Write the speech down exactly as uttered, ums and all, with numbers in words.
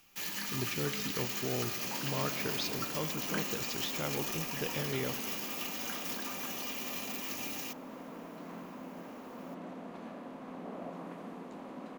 The majority of Wall marchers and counter-protesters traveled into the area.